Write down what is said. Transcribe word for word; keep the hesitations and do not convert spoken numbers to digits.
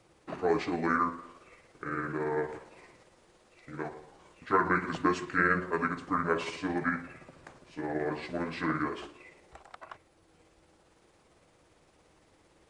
I probably should have later. And, uh, you know, we try to make it as best we can. I think it's a pretty nice facility. So I just wanted to show you guys.